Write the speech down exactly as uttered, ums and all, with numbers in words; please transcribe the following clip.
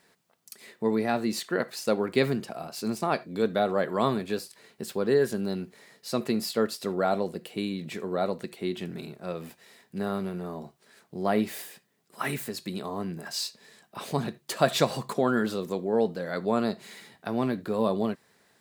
where we have these scripts that were given to us, and it's not good, bad, right, wrong, it just, it's what is, and then something starts to rattle the cage, or rattle the cage in me of, no, no, no, life, life is beyond this. I want to touch all corners of the world there. I want to, I want to go, I want to